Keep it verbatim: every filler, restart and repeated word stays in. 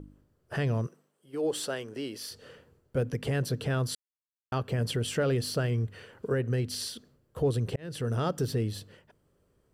hang on, you're saying this, but the Cancer Council, our cancer, Australia is saying red meat's causing cancer and heart disease.